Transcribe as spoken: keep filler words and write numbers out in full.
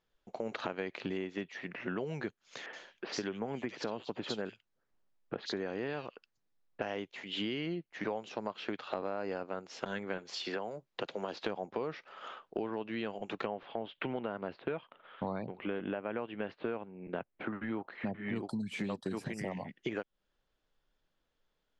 rencontre avec les études longues, c'est le manque d'expérience professionnelle. Parce que derrière, tu as étudié, tu rentres sur le marché du travail à vingt-cinq, vingt-six ans, tu as ton master en poche. Aujourd'hui, en tout cas en France, tout le monde a un master. Ouais. Donc le, la valeur du master n'a plus aucune, n'a plus aucune utilité, aucune, aucune, exactement.